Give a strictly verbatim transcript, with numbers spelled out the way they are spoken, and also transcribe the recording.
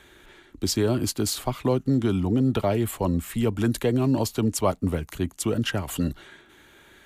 Bisher ist es Fachleuten gelungen, drei von vier Blindgängern aus dem Zweiten Weltkrieg zu entschärfen.